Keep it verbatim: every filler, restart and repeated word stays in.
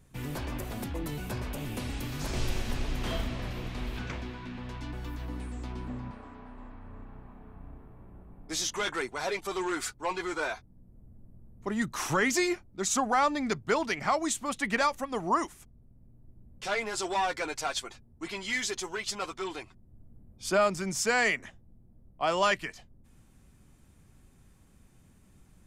This is Gregory. We're heading for the roof. Rendezvous there. What, are you crazy? They're surrounding the building. How are we supposed to get out from the roof? Kane has a wire gun attachment. We can use it to reach another building. Sounds insane. I like it.